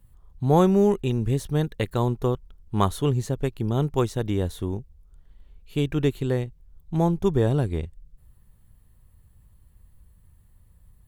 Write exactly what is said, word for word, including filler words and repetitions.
মই মোৰ ইনভেষ্টমেণ্ট একাউণ্টত মাচুল হিচাপে কিমান পইচা দি আছোঁ সেইটো দেখিলে মনটো বেয়া লাগে।